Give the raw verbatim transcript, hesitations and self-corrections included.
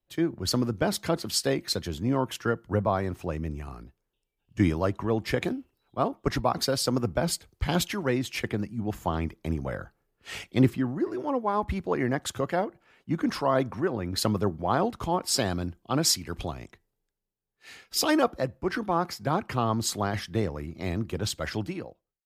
too, with some of the best cuts of steak, such as New York strip, ribeye, and filet mignon. Do you like grilled chicken? Well, ButcherBox has some of the best pasture-raised chicken that you will find anywhere. And if you really want to wow people at your next cookout, you can try grilling some of their wild-caught salmon on a cedar plank. Sign up at butcherbox.com slash daily and get a special deal.